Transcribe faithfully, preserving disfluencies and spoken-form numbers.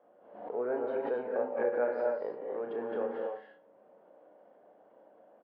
orange chicken, paprika, and Rogan Josh.